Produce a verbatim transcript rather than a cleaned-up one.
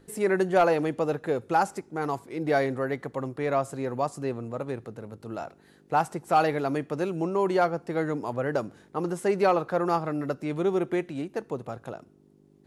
தேசிய நெடுஞ்சாலை அமைப்பதற்கு பிளாஸ்டிக் மேன் ஆஃப் இந்தியா என்று அழைக்கப்படும் பேராசிரியர் வாசுதேவன் வரவேற்பு தெரிவித்துள்ளார். பிளாஸ்டிக் சாலைகள் அமைப்பதில் முன்னோடியாக திகழும் அவரிடம் நமது செய்தியாளர் கருணாகரன் நடத்திய விறுவிறு பேட்டியை தற்போது பார்க்கலாம்.